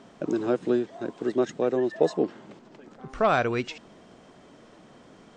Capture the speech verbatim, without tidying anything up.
and then hopefully they put as much weight on as possible. Prior to each